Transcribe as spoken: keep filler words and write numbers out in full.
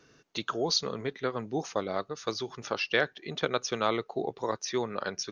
Die großen und mittleren Buchverlage versuchen verstärkt internationale Kooperationen einzugehen.